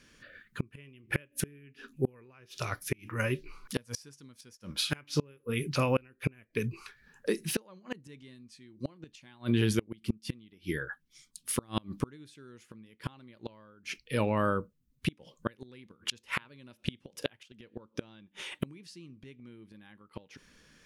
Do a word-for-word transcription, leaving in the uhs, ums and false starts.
companion pet food or livestock feed, right? It's a system of systems. Absolutely. It's all interconnected. Phil, I want to dig into one of the challenges that we continue to hear from producers, from the economy at large, are people, right? Labor, just having enough people to actually get work done. And we've seen big moves in agriculture.